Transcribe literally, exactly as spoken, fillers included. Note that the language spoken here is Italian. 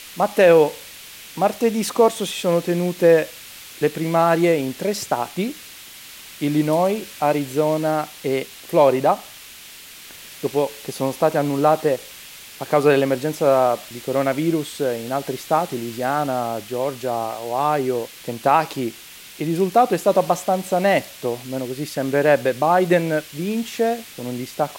Matteo, martedì scorso si sono tenute le primarie in tre stati, Illinois, Arizona e Florida, dopo che sono state annullate a causa dell'emergenza di coronavirus in altri stati, Louisiana, Georgia, Ohio, Kentucky. Il risultato è stato abbastanza netto, almeno così sembrerebbe. Biden vince con un distacco